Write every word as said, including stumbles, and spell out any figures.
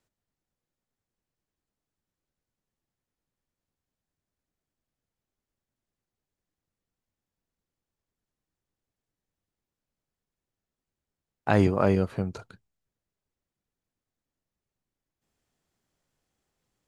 ايوه ايوه فهمتك.